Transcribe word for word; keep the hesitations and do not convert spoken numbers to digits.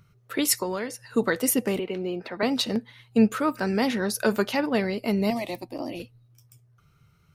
Preschoolers who participated in the intervention improved on measures of vocabulary and narrative ability.